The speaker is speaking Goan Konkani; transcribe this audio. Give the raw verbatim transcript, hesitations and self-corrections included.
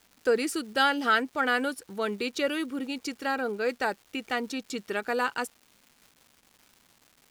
तरी सुद्दां ल्हानपणानूच वणटीचेरूय भुरगीं चित्रां रंगयतात ती तांची चित्रकला आस